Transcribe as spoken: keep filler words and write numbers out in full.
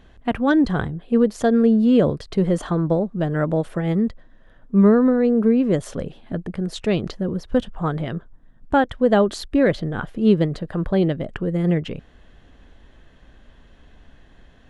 At one time he would suddenly yield to his humble, venerable friend, murmuring grievously at the constraint that was put upon him, but without spirit enough even to complain of it with energy.